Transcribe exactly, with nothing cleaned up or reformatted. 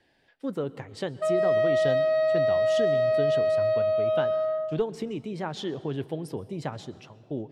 负责改善街道的卫生，劝导市民遵守相关的规范，主动清理地下室或是封锁地下室的窗户。